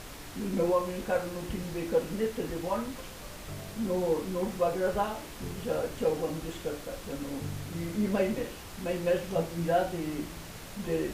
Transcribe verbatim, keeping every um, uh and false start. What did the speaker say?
no one encara no tinc bé carnet de bon, no, no els va agradar, ja, ja ho vam descartar, ja no, i, i mai més, mai més va mirar de, de